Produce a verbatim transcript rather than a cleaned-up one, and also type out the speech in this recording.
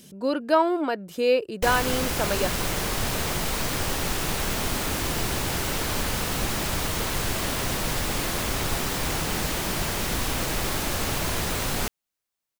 गुर्गौं मध्ये इदानीं समयः।